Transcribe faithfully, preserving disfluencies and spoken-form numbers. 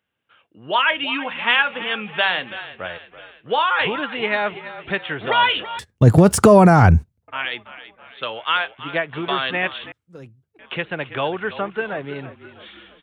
Why do you have him then? Right. Why? Who does he have pictures right. of? Like, what's going on? I. So I. You got Goober Snatch like kissing a goat or something? I mean.